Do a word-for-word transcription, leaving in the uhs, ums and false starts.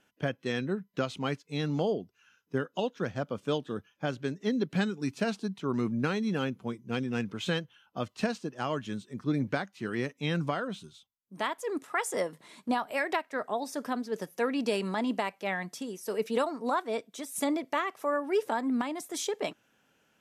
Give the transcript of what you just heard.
pet dander, dust mites, and mold. Their Ultra HEPA filter has been independently tested to remove ninety-nine point nine nine percent of tested allergens, including bacteria and viruses. That's impressive. Now, Air Ductor also comes with a thirty-day money-back guarantee, so if you don't love it, just send it back for a refund minus the shipping.